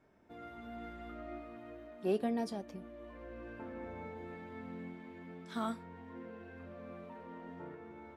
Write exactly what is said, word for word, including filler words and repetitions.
यही करना चाहती हूँ? हाँ।